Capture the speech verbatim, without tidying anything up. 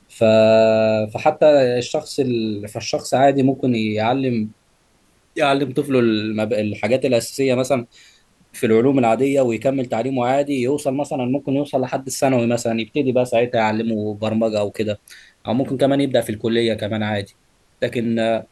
ف... فحتى الشخص ال... فالشخص عادي ممكن يعلم يعلم طفله المب... الحاجات الأساسية مثلا في العلوم العادية، ويكمل تعليمه عادي، يوصل مثلا ممكن يوصل لحد الثانوي مثلا، يبتدي بقى ساعتها يعلمه برمجة أو كده، أو ممكن كمان يبدأ في الكلية كمان عادي. لكن